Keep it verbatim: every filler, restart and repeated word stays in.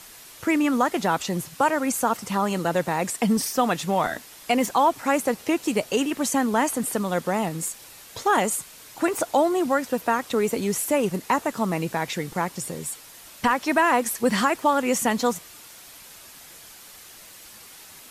premium luggage options, buttery soft Italian leather bags, and so much more. And is all priced at fifty to eighty percent less than similar brands. Plus, Quince only works with factories that use safe and ethical manufacturing practices. Pack your bags with high-quality essentials